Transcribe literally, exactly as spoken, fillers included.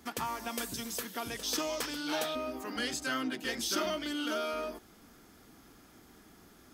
My heart and my drinks we collect. Show me love. From H-Town to Kingston. Show me love.